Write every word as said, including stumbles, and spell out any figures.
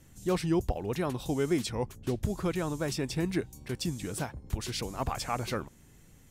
要是有保罗这样的后卫喂球，有布克这样的外线牵制，这进决赛不是手拿把掐的事儿吗？